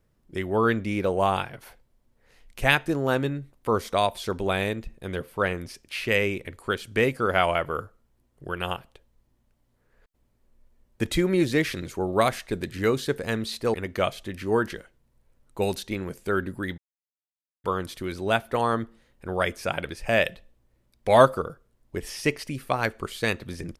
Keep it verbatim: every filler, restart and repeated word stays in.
They were indeed alive. Captain Lemon, First Officer Bland, and their friends Che and Chris Baker, however, were not. The two musicians were rushed to the Joseph M. Still in Augusta, Georgia. Goldstein with third-degree burns to his left arm and right side of his head. Barker with sixty-five percent of his